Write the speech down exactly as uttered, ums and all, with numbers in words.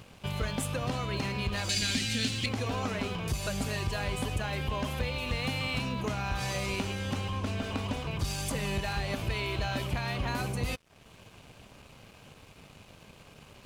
Different story, and you never know it could be gory, but today's the day for feeling great. Today I feel okay, how do